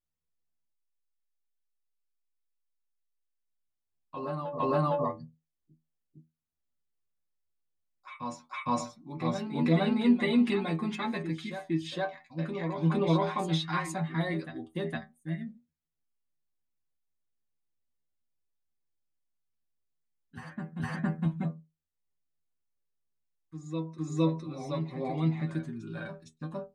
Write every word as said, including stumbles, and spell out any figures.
الله ينور الله ينور عليك. حصل حصل حصل. وكمان انت وكمان يمكن انت ما يكونش يمكن ما عندك يكونش عندك تكييف في تكييف في الشقه، الشقه، ممكن يعني مروحه ممكن مش مروحه احسن مش حاجه احسن حاجه وبتتعب، وبتتعب، فاهم؟ بالظبط بالظبط بالظبط. هو بالظبط. هو عموما عموما حته حته ال- الشتاء الشتاء